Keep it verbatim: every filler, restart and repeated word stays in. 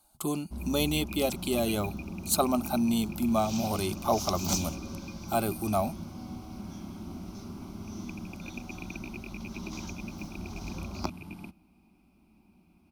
टुन मैंने प्यार कियायाव सलमान खाननि बिमा महरै फाव खालामदोंमोन आरो उनाव